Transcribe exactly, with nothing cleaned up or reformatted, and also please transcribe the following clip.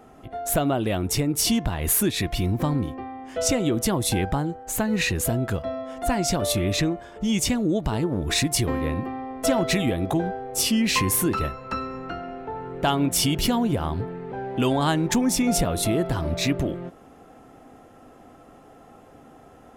三万两千七百四十平方米，现有教学班三十三个，在校学生一千五百五十九人，教职员工七十四人。党旗飘扬，隆安中心小学党支部。